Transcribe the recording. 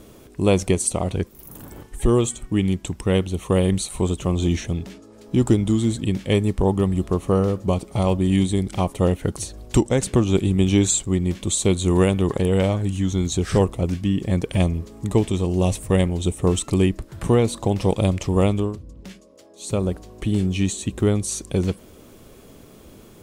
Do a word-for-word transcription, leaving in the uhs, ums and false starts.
Let's get started. First, we need to prep the frames for the transition. You can do this in any program you prefer, but I'll be using After Effects. To export the images, we need to set the render area using the shortcut B and N. Go to the last frame of the first clip, press control M to render, select P N G sequence as a